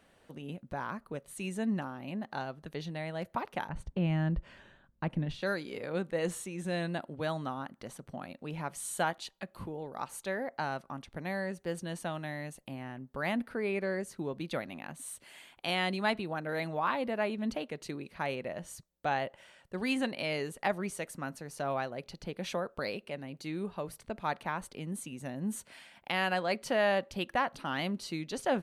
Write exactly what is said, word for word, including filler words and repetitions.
back with season nine of the Visionary Life podcast. And I can assure you this season will not disappoint. We have such a cool roster of entrepreneurs, business owners, and brand creators who will be joining us. And you might be wondering, why did I even take a two-week hiatus? But the reason is every six months or so, I like to take a short break, and I do host the podcast in seasons. And I like to take that time to just